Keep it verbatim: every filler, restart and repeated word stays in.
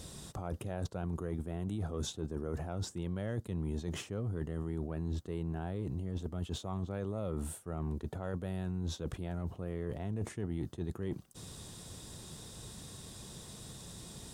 podcast. I'm Greg Vandy, host of The Roadhouse, the American music show, heard every Wednesday night. And here's a bunch of songs I love from guitar bands, a piano player, and a tribute to the great